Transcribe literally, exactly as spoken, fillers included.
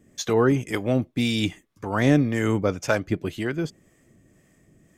story. It won't be brand new by the time people hear this.